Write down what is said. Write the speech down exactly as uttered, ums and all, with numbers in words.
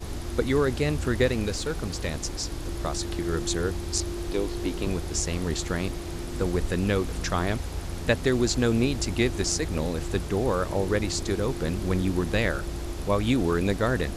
But you're again forgetting the circumstances, the prosecutor observed, still speaking with the same restraint, though with a note of triumph, that there was no need to give the signal if the door already stood open when you were there, while you were in the garden.